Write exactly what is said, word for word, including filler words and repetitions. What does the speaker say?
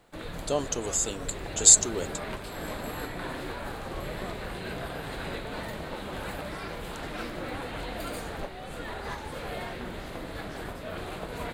Don't overthink, just do it.